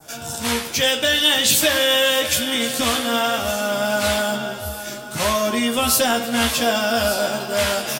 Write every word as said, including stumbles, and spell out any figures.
خوب که بهش فکر میکنم کاری واسد نکردم.